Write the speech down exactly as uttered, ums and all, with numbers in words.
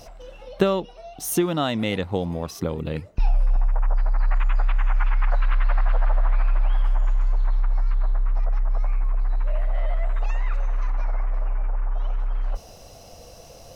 Though, Sue and I made it home more slowly.